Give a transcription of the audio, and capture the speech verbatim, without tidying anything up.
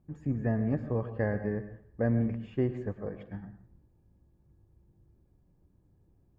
سیب زمینی سرخ کرده و میلک شیک سفارش دهم.